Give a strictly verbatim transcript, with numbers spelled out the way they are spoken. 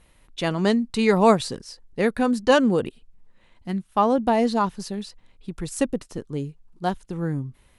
"Gentlemen, to your horses! There comes Dunwoodie!" And, followed by his officers, he precipitately left the room.